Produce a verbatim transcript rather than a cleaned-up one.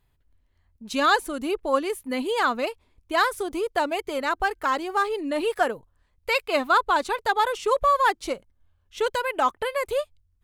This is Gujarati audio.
જ્યાં સુધી પોલીસ નહીં આવે ત્યાં સુધી તમે તેના પર કાર્યવાહી નહીં કરો તે કહેવા પાછળ તમારો શું ભાવાર્થ છે? શું તમે ડૉક્ટર નથી?